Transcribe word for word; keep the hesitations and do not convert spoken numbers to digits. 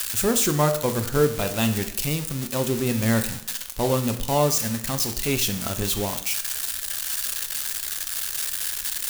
The first remark overheard by Lanyard came from the elderly American, following a pause in the consultation of his watch.